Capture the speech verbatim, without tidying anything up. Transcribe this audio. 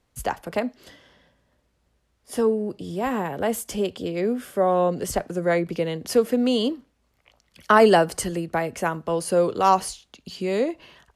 step, okay? So yeah, let's take you from the step of the very beginning. So for me, I love to lead by example. So last year,